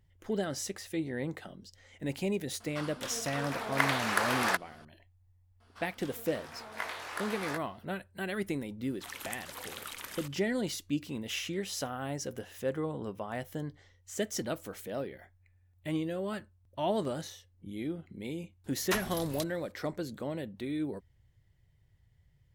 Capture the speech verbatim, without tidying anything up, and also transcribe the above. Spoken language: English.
pull down six-figure incomes, and they can't even stand up a sound online learning environment. Back to the feds. Don't get me wrong, not, not everything they do is bad, of course. But generally speaking, the sheer size of the federal Leviathan sets it up for failure. And you know what? All of us, you, me, who sit at home wondering what Trump is going to do or